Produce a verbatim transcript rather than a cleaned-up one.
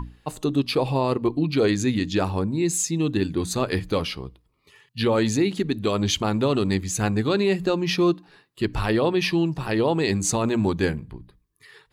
هفتاد و چهار به او جایزه جهانی سینو دل دوسا اهدا شد. جایزه‌ای که به دانشمندان و نویسندگانی اهدا می‌شد که پیامشون پیام انسان مدرن بود.